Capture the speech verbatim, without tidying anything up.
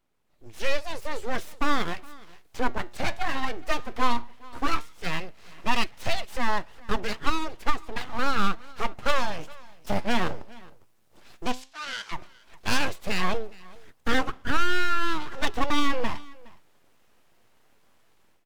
Jesus' response to a particularly difficult question that a teacher of the Old Testament law had posed to him. The scribe asked him, of all the commandments,